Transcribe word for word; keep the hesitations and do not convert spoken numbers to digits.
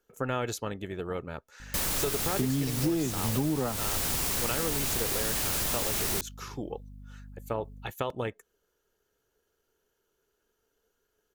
For now, I just want to give you the roadmap. So the project's getting more solid. Um, when I released it at Laracon, I felt like it was cool. I felt I felt like